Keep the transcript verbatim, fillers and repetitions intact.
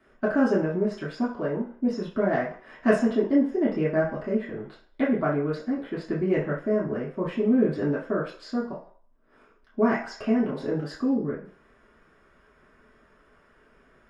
A cousin of Mister Suckling, Missus Bragg, has such an infinity of applications. Everybody was anxious to be in her family, for she moves in the first circle. Wax candles in the schoolroom.